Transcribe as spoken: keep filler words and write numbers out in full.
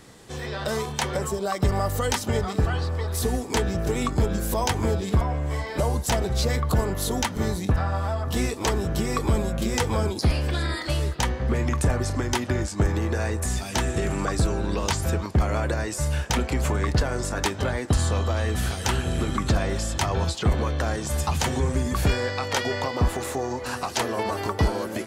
Until I get my first milli, two milli, three milli, four milli. No time to check on them, too busy. Get money, get money, get money. Many times, many days, many nights. In my zone, lost in paradise. Looking for a chance, I did try to survive. No be dice, I was traumatized. I forgot really fair, after go come out for four. I fell on my cocoa.